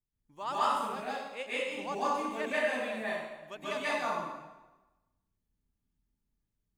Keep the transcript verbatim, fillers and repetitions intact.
ਵਾਹ ਸੁੰਦਰ, ਇਹ ਬਹੁਤ ਹੀ ਵਧੀਆ ਟਾਈਮਿੰਗ ਹੈ। ਵਧੀਆ ਕੰਮ।